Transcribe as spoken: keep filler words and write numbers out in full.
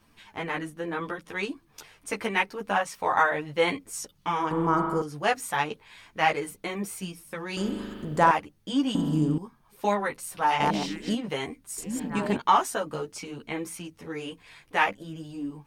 and that is the number three. To connect with us for our events on Monco's website, that is mc3.edu forward slash events. You can also go to mc3.edu